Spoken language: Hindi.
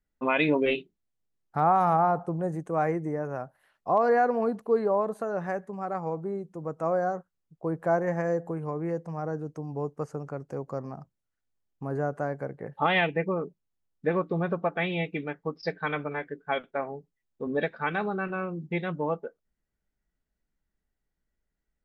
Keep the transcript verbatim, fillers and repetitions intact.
हमारी हो गई। हाँ हाँ, तुमने जितवा ही दिया था। और यार मोहित, कोई और सा है तुम्हारा हॉबी तो बताओ यार। कोई कार्य है, कोई हॉबी है तुम्हारा जो तुम बहुत पसंद करते हो करना, मजा आता है करके। हाँ यार देखो, देखो तुम्हें तो पता ही है कि मैं खुद से खाना बना के खाता हूँ। तो मेरा खाना बनाना भी ना बहुत